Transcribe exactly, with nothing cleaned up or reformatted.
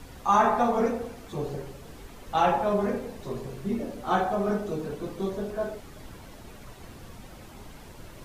आठ का वर्ग चौसठ, आठ का वर्ग चौसठ, ठीक है, आठ का वर्ग चौसठ, तो चौसठ का